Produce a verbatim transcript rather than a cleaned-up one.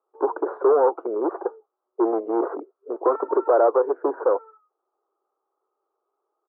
porque sou um alquimista, ele disse enquanto preparava a refeição.